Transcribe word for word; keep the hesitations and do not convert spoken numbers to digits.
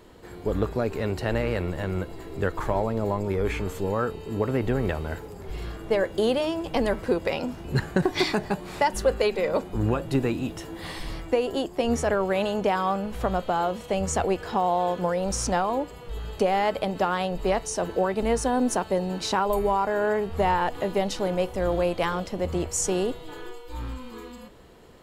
What look like antennae, and, and they're crawling along the ocean floor. What are they doing down there? They're eating and they're pooping. That's what they do. What do they eat? They eat things that are raining down from above, things that we call marine snow, dead and dying bits of organisms up in shallow water that eventually make their way down to the deep sea.